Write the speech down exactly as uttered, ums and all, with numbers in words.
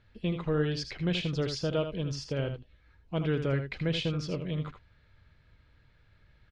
inquiries, commissions are set up instead under the Commissions of Inquiry.